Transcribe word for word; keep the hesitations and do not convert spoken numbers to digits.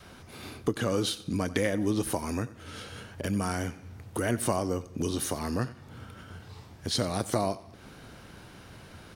because my dad was a farmer and my grandfather was a farmer. And so I thought,